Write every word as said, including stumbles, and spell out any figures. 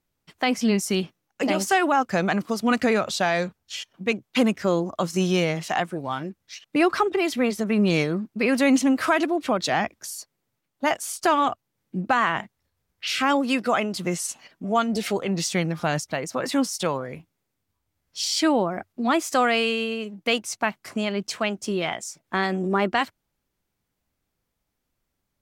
Thanks, Lucy. You're Thanks. so welcome. And of course, Monaco Yacht Show, big pinnacle of the year for everyone. But your company is reasonably new, but you're doing some incredible projects. Let's start back. How you got into this wonderful industry in the first place. What's your story? Sure. My story dates back nearly twenty years. And my background